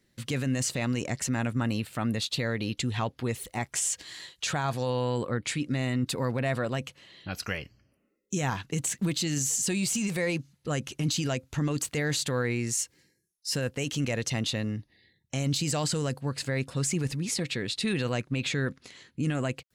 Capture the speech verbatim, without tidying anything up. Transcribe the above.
given this family X amount of money from this charity to help with X travel or treatment or whatever. Like, that's great. Yeah. It's, which is, so you see the very like, and she like promotes their stories so that they can get attention. And she's also like works very closely with researchers too, to like make sure, you know, like